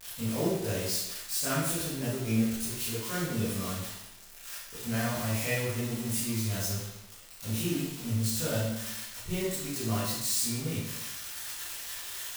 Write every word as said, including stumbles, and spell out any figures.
In old days, Stamford had never been a particular crony of mine, but now I hailed him with enthusiasm, and he, in his turn, appeared to be delighted to see me.